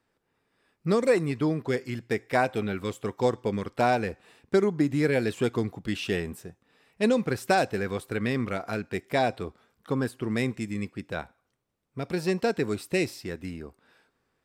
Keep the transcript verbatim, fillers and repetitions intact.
Non regni dunque il peccato nel vostro corpo mortale per ubbidire alle sue concupiscenze, e non prestate le vostre membra al peccato come strumenti di iniquità, ma presentate voi stessi a Dio